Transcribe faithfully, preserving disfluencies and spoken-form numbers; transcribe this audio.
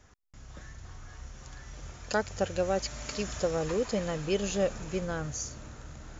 как торговать криптовалютой на бирже binance